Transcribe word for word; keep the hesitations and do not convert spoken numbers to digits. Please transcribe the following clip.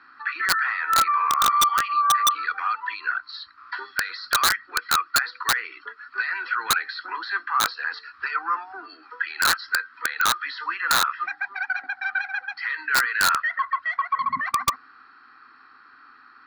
Peter Pan people are mighty picky about peanuts. They start with the best grade. Then, through an exclusive process, they remove peanuts that may not be sweet enough, tender enough,